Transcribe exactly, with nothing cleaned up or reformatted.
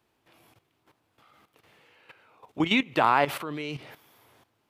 Will you die for me?